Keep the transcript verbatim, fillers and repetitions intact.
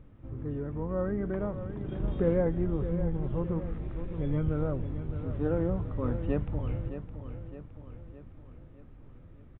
Porque yo me pongo a ver y espera, esperé aquí los hijos con nosotros peleando el agua. Prefiero yo con el tiempo, con el tiempo.